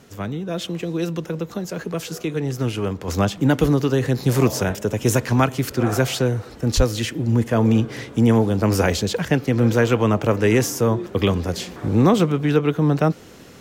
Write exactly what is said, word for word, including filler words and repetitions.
W dalszym ciągu jest, bo tak do końca chyba wszystkiego nie zdążyłem poznać i na pewno tutaj chętnie wrócę. W te takie zakamarki, w których zawsze ten czas gdzieś umykał mi i nie mogłem tam zajrzeć, a chętnie bym zajrzał, bo naprawdę jest co oglądać. No, żeby być dobry komendant,